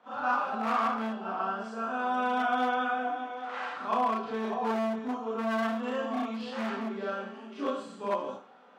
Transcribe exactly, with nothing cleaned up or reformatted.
احلام العسل خاک گلگون را نمیشویم جز با